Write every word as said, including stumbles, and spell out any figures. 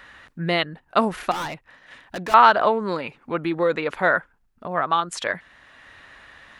Men, oh fie! A god only would be worthy of her, or a monster.